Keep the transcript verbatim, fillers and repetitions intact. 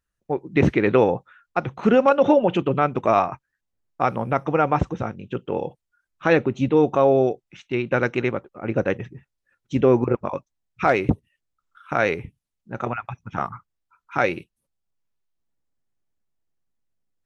ですけれど、あと車の方もちょっとなんとか、あの、中村マスクさんにちょっと早く自動化をしていただければありがたいですね。自動車を。はい。はい。中村マスクさん。はい。